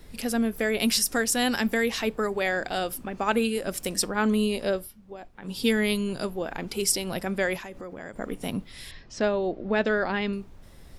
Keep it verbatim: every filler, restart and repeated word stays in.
Because I'm a very anxious person, I'm very hyper aware of my body, of things around me, of what I'm hearing, of what I'm tasting. Like, I'm very hyper aware of everything. So whether I'm